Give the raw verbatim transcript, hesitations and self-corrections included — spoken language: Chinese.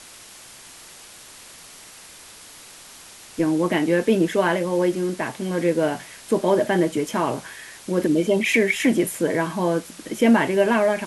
行，我感觉被你说完了以后，我已经打通了这个做煲仔饭的诀窍了。我准备先试试几次，然后先把这个腊肉腊肠。